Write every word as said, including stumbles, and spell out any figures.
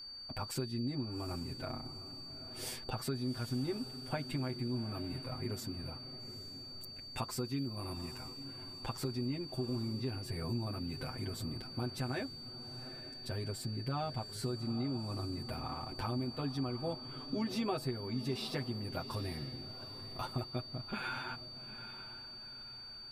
박서진님 응원합니다. 박서진 가수님 화이팅 화이팅 응원합니다. 이렇습니다. 박서진 응원합니다. 박서진님 고공행진 하세요. 응원합니다. 이렇습니다. 많지 않아요? 자, 이렇습니다. 박서진님 응원합니다. 다음엔 떨지 말고 울지 마세요. 이제 시작입니다. 건행.